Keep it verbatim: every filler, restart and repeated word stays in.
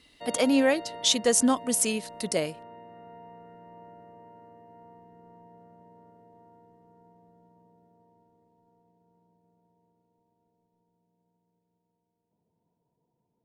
At any rate, she does not receive today.